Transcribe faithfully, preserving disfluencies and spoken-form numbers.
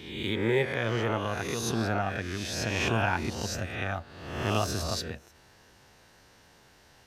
jeho žena byla taky odsouzená, takže už se nešlo vrátit v podstatě a nebyla cesta zpět.